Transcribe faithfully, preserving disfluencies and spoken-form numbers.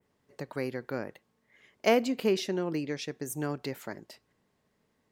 the greater good. Educational leadership is no different.